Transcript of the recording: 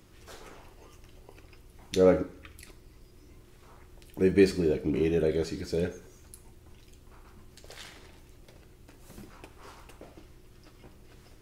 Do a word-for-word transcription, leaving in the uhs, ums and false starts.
They're like, they basically like made it, I guess you could say.